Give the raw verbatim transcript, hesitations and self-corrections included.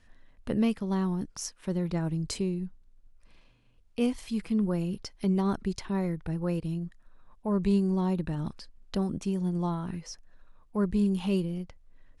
but make allowance for their doubting too. If you can wait and not be tired by waiting, or being lied about, don't deal in lies, or being hated,